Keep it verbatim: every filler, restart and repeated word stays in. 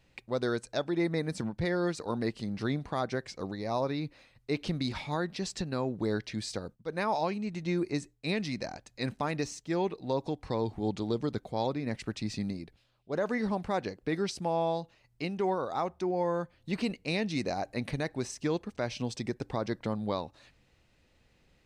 Whether it's everyday maintenance and repairs or making dream projects a reality, it can be hard just to know where to start. But now all you need to do is Angie that and find a skilled local pro who will deliver the quality and expertise you need. Whatever your home project, big or small, indoor or outdoor, you can Angie that and connect with skilled professionals to get the project done well.